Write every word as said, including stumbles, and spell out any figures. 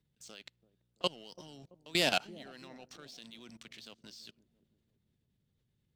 It's like, oh, well, oh, oh yeah, you're a normal person. You wouldn't put yourself in this